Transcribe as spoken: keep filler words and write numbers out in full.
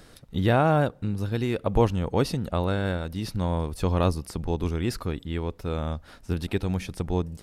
Я взагалі обожнюю осінь, але дійсно цього разу це було дуже різко, і от завдяки тому, що це було